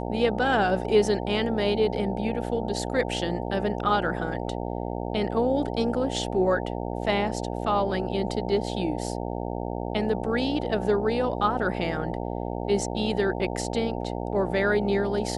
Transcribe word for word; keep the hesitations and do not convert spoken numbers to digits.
The above is an animated and beautiful description of an otter hunt, an old English sport fast falling into disuse, and the breed of the real otter hound is either extinct or very nearly so.